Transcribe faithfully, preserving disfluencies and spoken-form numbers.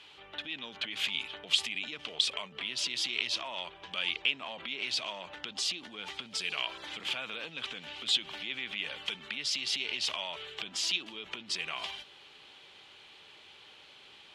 twee nul twee vier of stuur 'n e-pos aan b c c s a by n a b s a punt co punt z a. Vir verdere inligting besoek w w w punt b c c s a punt co punt z a.